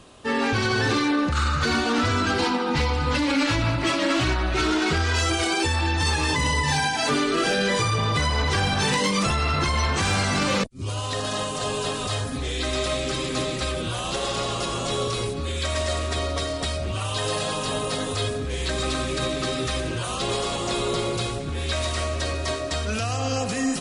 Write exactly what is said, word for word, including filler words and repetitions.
Love is